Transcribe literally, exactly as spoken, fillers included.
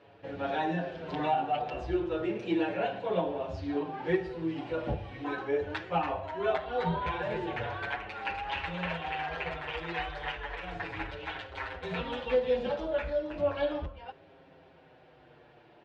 El Magaña, con la adaptación también y la gran colaboración de su hija, de Pau. Un aplauso para ella. Estamos conversando de un problema.